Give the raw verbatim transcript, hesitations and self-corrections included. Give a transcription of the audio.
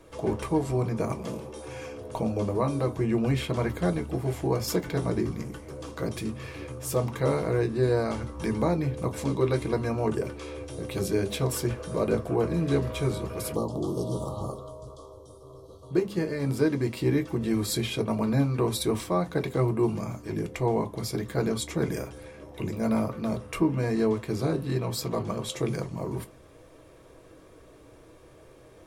kwa utovu wa nidhamu. Kombo na Rwanda kuijumuisha Marekani kufufua sekta ya madini, wakati Samka arejea dimbani na kufunga goli lake la mia moja akichezea Chelsea baada ya kuwa nje ya mchezo kwa sababu ya jeraha. Benki ya A N Z imekiri kujihusisha na mwenendo usiofaa katika huduma iliyotoa kwa serikali ya Australia, kulingana na tume ya uwekezaji na usalama ya Australia maarufu